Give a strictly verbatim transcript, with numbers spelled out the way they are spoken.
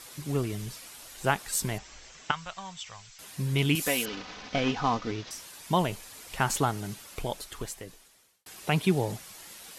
Williams, Zach Smith, Amber Armstrong, Millie Bailey, A. Hargreaves, Molly, Cass Landman, Plot Twisted. Thank you all.